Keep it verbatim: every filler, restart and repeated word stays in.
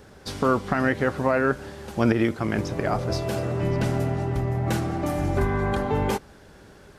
For primary care provider when they do come into the office visit.